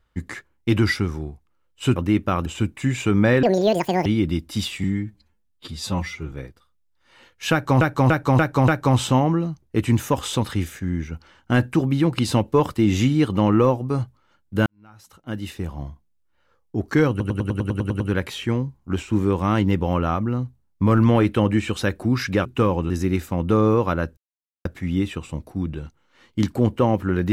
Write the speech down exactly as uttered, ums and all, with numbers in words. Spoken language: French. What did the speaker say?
et de chevaux. Ce départ de ce tu se mêle au milieu des et des tissus qui s'enchevêtrent. Chaque, en, chaque, en, chaque, en, chaque, en, chaque ensemble est une force centrifuge, un tourbillon qui s'emporte et gire dans l'orbe d'un astre indifférent. Au cœur de, de, de, de, de, de, de l'action, le souverain inébranlable, mollement étendu sur sa couche, garde tord des éléphants d'or à la tête appuyée sur son coude. Il contemple la